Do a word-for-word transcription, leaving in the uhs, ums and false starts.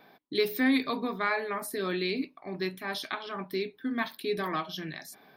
Les feuilles obovales-lancéolées ont des taches argentées peu marquées dans leur jeunesse.